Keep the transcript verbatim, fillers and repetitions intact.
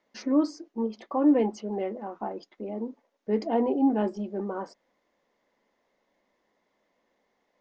Schluss nicht konventionell erreicht werden, wird eine invasive Maßnahme